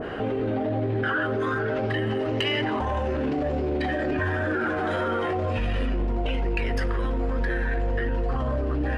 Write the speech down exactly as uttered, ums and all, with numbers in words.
Het gets colder en colder.